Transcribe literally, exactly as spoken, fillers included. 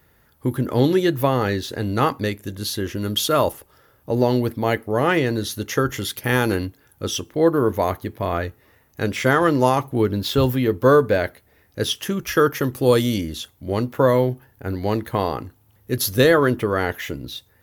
who can only advise and not make the decision himself, along with Mike Ryan as the church's canon, a supporter of Occupy, and Sharon Lockwood and Sylvia Burbeck as two church employees, one pro and one con. It's their interactions,